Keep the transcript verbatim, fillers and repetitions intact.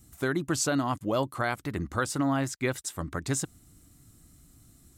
thirty percent off well-crafted and personalized gifts from participants.